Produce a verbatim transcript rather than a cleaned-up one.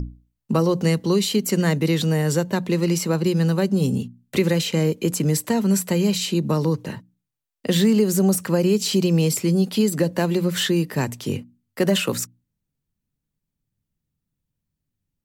Болотная площадь и набережная затапливались во время наводнений, превращая эти места в настоящие болота. Жили в Замоскворечье ремесленники, изготавливавшие катки. Кадашовск.